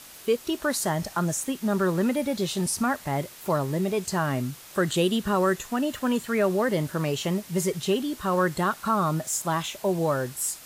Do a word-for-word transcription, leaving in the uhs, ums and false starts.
fifty percent on the Sleep Number limited edition smart bed for a limited time. For J D Power twenty twenty-three award information, visit j d power dot com slash awards.